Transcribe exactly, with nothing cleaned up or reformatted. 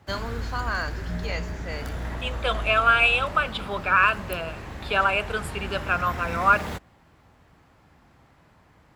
Não ouvi falar. Do que, que é essa série? Então, ela é uma advogada que ela é transferida para Nova York.